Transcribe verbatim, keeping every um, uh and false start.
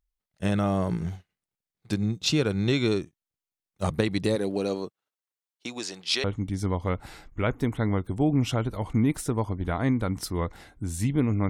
and um, the, she had a nigga, a baby daddy or whatever. He was in jail. Diese Woche bleibt dem Klangwald gewogen, schaltet auch nächste Woche wieder ein, dann zur siebenundneunzigsten